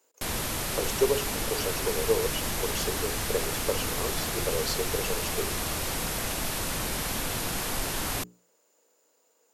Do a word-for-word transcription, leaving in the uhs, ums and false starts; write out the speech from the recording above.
Els joves concursants guanyadors aconseguien premis personals i per als centres on estudien.